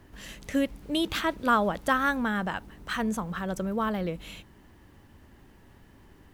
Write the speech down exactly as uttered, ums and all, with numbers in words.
คือนี่ถ้าเราอะจ้างมาแบบพันสองพันเราจะไม่ว่าอะไรเลย